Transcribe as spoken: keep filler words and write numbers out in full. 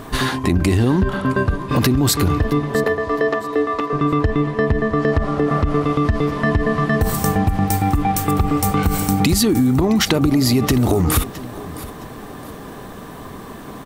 dem Gehirn und den Muskeln. Diese Übung stabilisiert den Rumpf.